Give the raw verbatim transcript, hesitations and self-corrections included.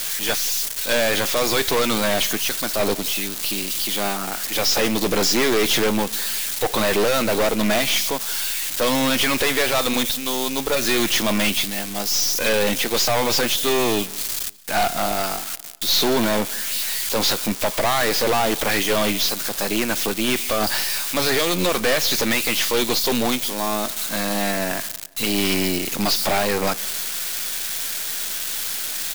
Já, é, já faz oito anos, né? Acho que eu tinha comentado contigo que, que já, já saímos do Brasil, e aí tivemos um pouco na Irlanda, agora no México. Então a gente não tem viajado muito no, no Brasil ultimamente, né? Mas é, a gente gostava bastante do, a, a, do sul, né? Então, para a praia, sei lá, ir para a região aí de Santa Catarina, Floripa, uma região do Nordeste também que a gente foi e gostou muito lá, é, e umas praias lá